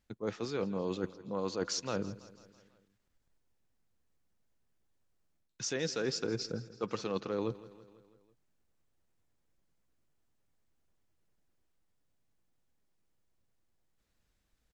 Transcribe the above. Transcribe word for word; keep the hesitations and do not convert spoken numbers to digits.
É que vai fazer, não é o Zack, não é o Zack Snyder. Sim, sei, sei, sei. Apareceu no trailer.